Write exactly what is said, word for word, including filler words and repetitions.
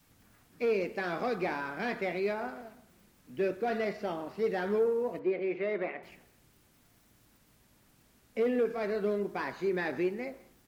est un regard intérieur de connaissance et d'amour dirigé vers Dieu. Il ne fallait donc pas s'imaginer